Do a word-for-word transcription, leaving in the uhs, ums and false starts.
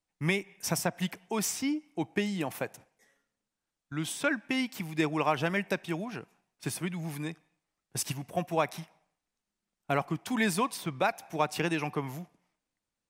Mais ça s'applique aussi aux pays, en fait. Le seul pays qui vous déroulera jamais le tapis rouge, c'est celui d'où vous venez, parce qu'il vous prend pour acquis. Alors que tous les autres se battent pour attirer des gens comme vous.